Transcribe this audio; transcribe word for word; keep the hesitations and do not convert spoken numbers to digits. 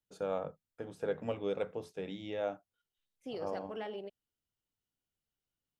O sea, ¿te gustaría como algo de repostería? Sí, o sea, por Ah, la línea